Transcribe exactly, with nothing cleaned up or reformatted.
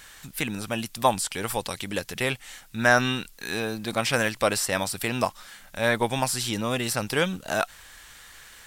filmene som er litt vanskeligere å få tak i billetter til, men uh, du kan generelt bare se masse film da. Uh, gå på masse kinoer i sentrum. Uh,